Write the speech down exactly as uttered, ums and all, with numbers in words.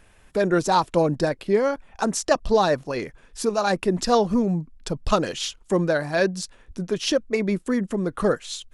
Fender's aft on deck here, and step lively, so that I can tell whom to punish from their heads, that the ship may be freed from the curse.